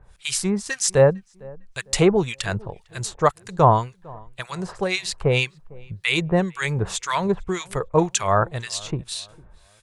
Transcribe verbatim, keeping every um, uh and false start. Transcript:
He seized instead a table utensil and struck the gong, and when the slaves came, bade them bring the strongest brew for O Tar and his chiefs.